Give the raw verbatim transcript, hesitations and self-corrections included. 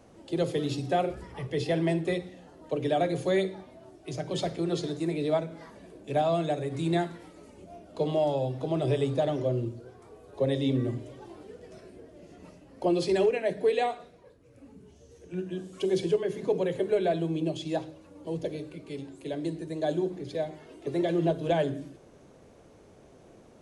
quiero felicitar especialmente porque la verdad que fue esas cosas que uno se lo tiene que llevar grabado en la retina, cómo, cómo nos deleitaron con, con el himno. Cuando se inaugura una escuela, yo qué sé, yo me fijo, por ejemplo, en la luminosidad. Me gusta que, que, que el ambiente tenga luz, que, sea, que tenga luz natural.